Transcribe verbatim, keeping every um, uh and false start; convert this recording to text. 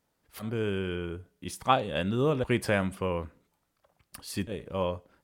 Kampe i streg af nederlag, kriterium for sit dag, og